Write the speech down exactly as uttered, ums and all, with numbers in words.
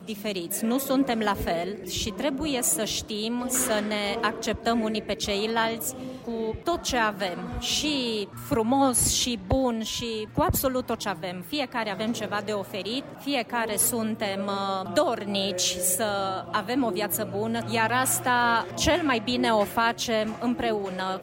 diferiți, nu suntem la fel și trebuie să știm să ne acceptăm unii pe ceilalți cu tot ce avem, și frumos, și bun, și cu absolut tot ce avem. Fiecare avem ceva de oferit, fiecare suntem dornici să avem o viață bună, iar asta cel mai bine o facem împreună.